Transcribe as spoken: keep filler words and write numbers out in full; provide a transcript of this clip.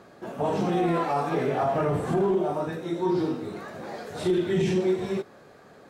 বছরের আগে আপনারা ফুল আমাদের একুশ জনকে শিল্পী সমিতি